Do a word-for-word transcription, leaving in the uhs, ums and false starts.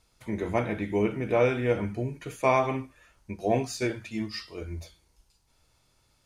Gewann er die Goldmedaille im Punktefahren und Bronze im Teamsprint.